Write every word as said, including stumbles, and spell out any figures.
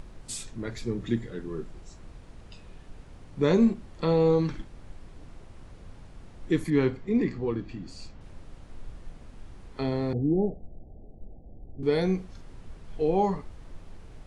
maximum click algorithms. Then um, if you have inequalities uh, here, then or